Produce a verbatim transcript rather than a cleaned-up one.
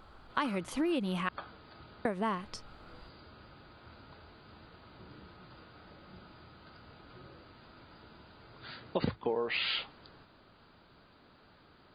I heard three anyhow of that. Of course.